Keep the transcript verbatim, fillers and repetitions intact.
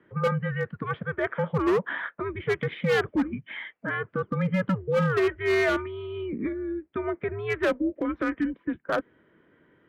বললাম যে যেহেতু তোমার সাথে দেখা হলো আমি বিষয়টা শেয়ার করি। তো তুমি যেহেতু বললে যে আমি তোমাকে নিয়ে যাব কনসালটেন্সির কাছে,